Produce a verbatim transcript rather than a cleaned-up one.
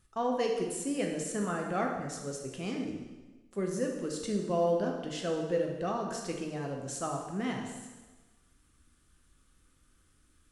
All they could see in the semi-darkness was the candy, for Zip was too balled up to show a bit of dog sticking out of the soft mess.